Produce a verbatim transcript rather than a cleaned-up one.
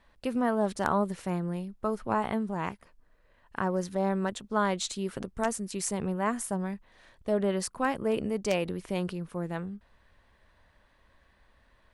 Give my love to all the family, both white and black. I was very much obliged to you for the presents you sent me last summer, though it is quite late in the day to be thanking for them.